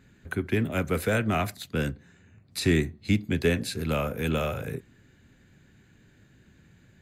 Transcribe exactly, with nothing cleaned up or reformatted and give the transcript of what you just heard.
købte ind, og jeg var færdig med aftensmaden til Hit med dans, eller... eller